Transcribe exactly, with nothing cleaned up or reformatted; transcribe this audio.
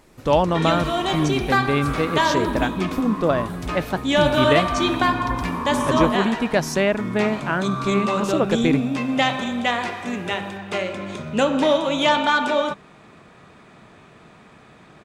autonoma, più indipendente, eccetera. Il punto è, è fattibile? La geopolitica serve anche non solo a capire